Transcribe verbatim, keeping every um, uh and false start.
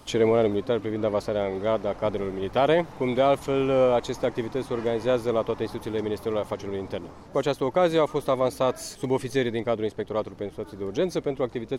Ceremonial militar privind avansarea în grad a cadrelor militare, cum de altfel aceste activități se organizează la toate instituțiile Ministerului Afacerilor Interne. Cu această ocazie au fost avansați subofițerii din cadrul Inspectoratului pentru Situații de Urgență pentru activități